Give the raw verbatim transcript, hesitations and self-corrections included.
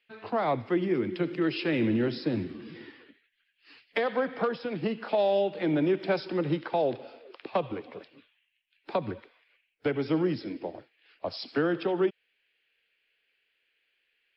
crowd for you and took your shame and your sin. Every person he called in the New Testament, he called publicly. Publicly. There was a reason for it. A spiritual reason.